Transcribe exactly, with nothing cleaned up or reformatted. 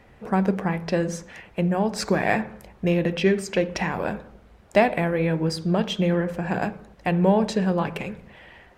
private practice in North Square, near the Duke Street Tower. That area was much nearer for her, and more to her liking.